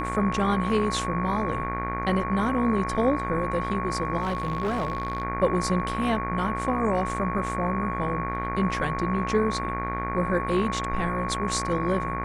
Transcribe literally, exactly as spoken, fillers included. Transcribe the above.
from John Hayes for Molly, and it not only told her that he was alive and well, but was in camp not far off from her former home in Trenton, New Jersey, where her aged parents were still living.